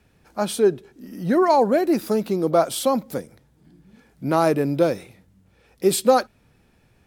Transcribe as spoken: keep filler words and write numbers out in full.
I said, you're already thinking about something night and day. It's not